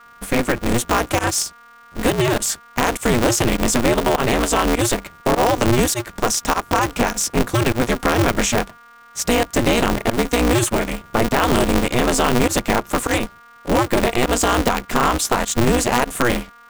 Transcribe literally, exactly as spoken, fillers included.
Favorite news podcasts? Good news! Ad-free listening is available on Amazon Music for all the music plus top podcasts included with your Prime membership. Stay up to date on everything newsworthy by downloading the Amazon Music app for free, or go to amazon dot com slash news ad free.